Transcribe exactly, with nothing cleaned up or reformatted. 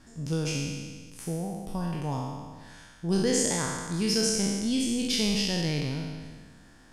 Version four point one. With this app, users can easily change their data